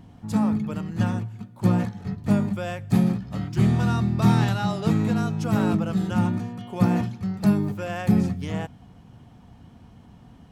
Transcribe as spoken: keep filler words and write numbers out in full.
Talk, but I'm not quite perfect. I'll dream and I'll buy and I'll look and I'll try, but I'm not quite perfect. Yeah.